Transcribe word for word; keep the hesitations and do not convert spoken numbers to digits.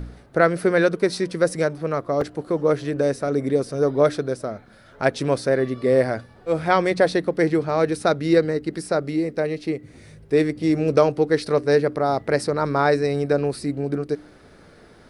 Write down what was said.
Pra mim foi melhor do que se eu tivesse ganhado por nocaute, porque eu gosto de dar essa alegria ao Santos, eu gosto dessa atmosfera de guerra. Eu realmente achei que eu perdi o round, eu sabia, minha equipe sabia, então a gente teve que mudar um pouco a estratégia para pressionar mais ainda no segundo e no terceiro.